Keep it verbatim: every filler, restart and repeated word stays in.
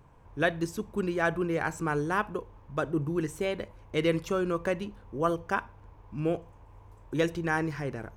ladde sukkude yadude e asman labɗo baɗɗo duule seeɗa eɗen coyno kadi wolka mo yaltinani haydara